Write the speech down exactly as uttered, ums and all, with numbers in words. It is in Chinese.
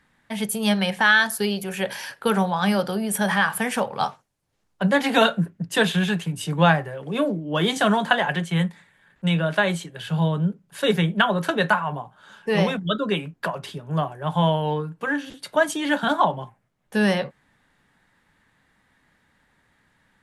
但是今年没发，所以就是各种网友都预测他俩分手了。啊，那这个确实是挺奇怪的，因为我印象中他俩之前那个在一起的时候，狒狒闹得特别大嘛，微对博都给搞停了，然后不是关系一直很好吗？对，